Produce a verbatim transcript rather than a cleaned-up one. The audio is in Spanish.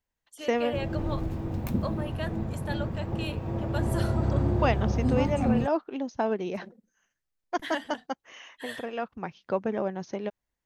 Sí, Se ve, quedaría como, oh my God, está loca, ¿qué, qué pasó? bueno, si tuviera el reloj lo sabría, el reloj mágico, pero bueno, se lo